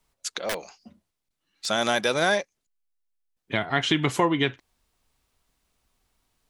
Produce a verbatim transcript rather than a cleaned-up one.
Let's go. Silent Night, Deadly Night? Yeah, actually, before we get